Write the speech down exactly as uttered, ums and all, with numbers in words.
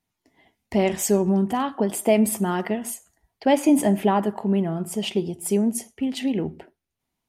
Per surmuntar quels temps magers duessien anflar da cuminonza sligiaziuns pil svilup.